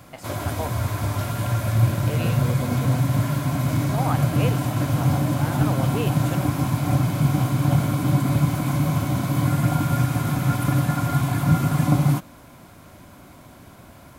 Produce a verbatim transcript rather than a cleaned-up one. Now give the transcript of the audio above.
Eso es otra cosa. El... No, a lo que él. Ah, no volví. Yo no...